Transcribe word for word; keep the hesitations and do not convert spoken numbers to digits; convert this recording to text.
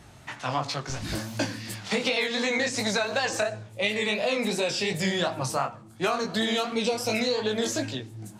Tamam, çok güzel. Peki evliliğin nesi güzel dersen, evliliğin en güzel şeyi düğün yapması abi. Yani düğün yapmayacaksan niye evleniyorsun ki?